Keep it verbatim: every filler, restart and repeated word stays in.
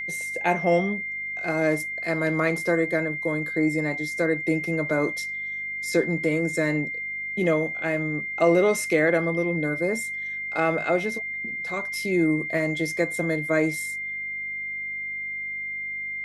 just at home, uh, and my mind started kind of going crazy, and I just started thinking about certain things, and you know, I'm a little scared. I'm a little nervous. Um, I was just wanting to talk to you and just get some advice.